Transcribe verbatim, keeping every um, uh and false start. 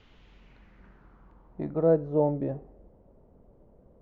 играть зомби